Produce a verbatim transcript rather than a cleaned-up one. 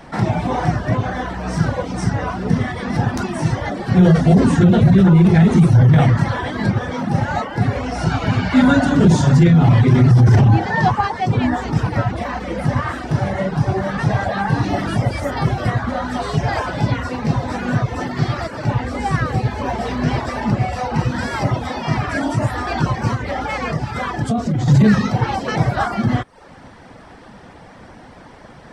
有同学的朋友，您赶紧投票。一分钟的时间啊，给您投票。抓紧时间。